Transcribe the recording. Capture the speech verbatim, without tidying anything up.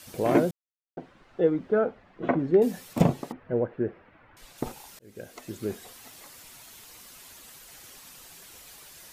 pliers. There we go, she's in, and watch this. There we go, she's loose.